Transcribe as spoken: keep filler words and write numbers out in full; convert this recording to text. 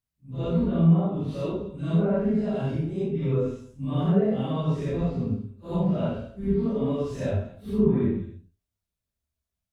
बनुनम्मा उत्सव नवरात्रीच्या आधी एक दिवस महालय अमावस्येपासून कंसात पितृ अमावस्या सुरू होईल.